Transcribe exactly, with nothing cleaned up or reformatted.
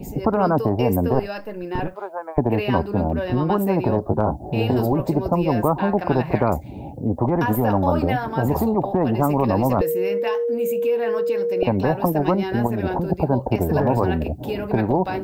de pronto esto iba a terminar creándole un problema más serio en los próximos días a Kamala Harris. Hasta hoy nada más se supo, parece que la vicepresidenta ni siquiera anoche lo tenía claro, esta mañana se levantó y dijo, esta es la persona que quiero que me acompañe.